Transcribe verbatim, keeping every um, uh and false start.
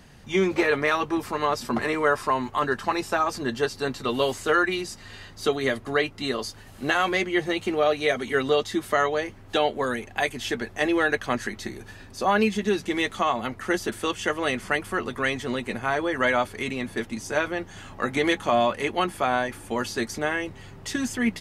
You can get a Malibu from us from anywhere from under twenty thousand to just into the low thirties. So we have great deals. Now maybe you're thinking, well, yeah, but you're a little too far away. Don't worry, I can ship it anywhere in the country to you. So all I need you to do is give me a call. I'm Chris at Phillips Chevrolet in Frankfort, LaGrange and Lincoln Highway, right off eighty and fifty-seven. Or give me a call, eight one five, four six nine, two three two.